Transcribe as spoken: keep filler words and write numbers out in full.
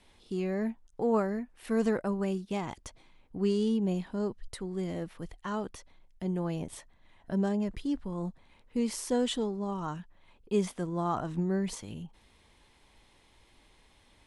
Here, or further away yet, we may hope to live without annoyance among a people whose social law is the law of mercy.